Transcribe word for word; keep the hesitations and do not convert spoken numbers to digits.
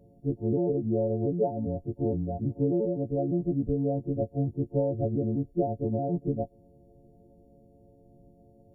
Che colore viene vogliamo a seconda, il colore naturalmente dipende anche da con che cosa viene mischiato, ma anche da